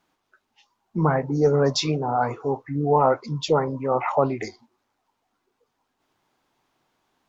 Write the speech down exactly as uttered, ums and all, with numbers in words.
My dear Regina, I hope you are enjoying your holiday.